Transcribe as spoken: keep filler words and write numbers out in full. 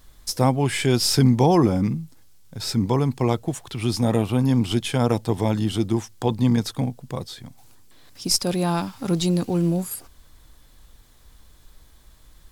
stało się symbolem, symbolem Polaków, którzy z narażeniem życia ratowali Żydów pod niemiecką okupacją. Historia rodziny Ulmów